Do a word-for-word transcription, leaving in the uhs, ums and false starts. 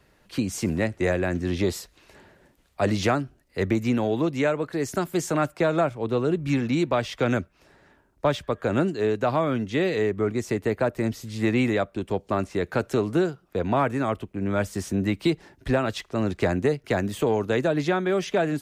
iki isimle değerlendireceğiz. Alican Ebedinoğlu, Diyarbakır Esnaf ve Sanatkarlar Odaları Birliği Başkanı. Başbakanın daha önce bölge S T K temsilcileriyle yaptığı toplantıya katıldı ve Mardin Artuklu Üniversitesi'ndeki plan açıklanırken de kendisi oradaydı. Alican Bey, hoş geldiniz.